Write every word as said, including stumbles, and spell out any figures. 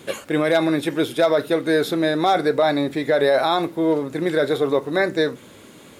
Primăria Municipiului Suceava cheltuie sume mari de bani în fiecare an cu trimiterea acestor documente.